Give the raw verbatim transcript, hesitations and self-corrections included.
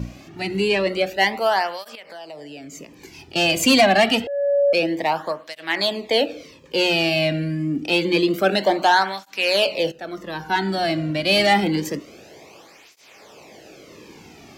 Buen día, buen día Franco, a vos y a toda la audiencia. Eh, sí, la verdad que estoy en trabajo permanente. Eh, en el informe contábamos que estamos trabajando en veredas, en el sector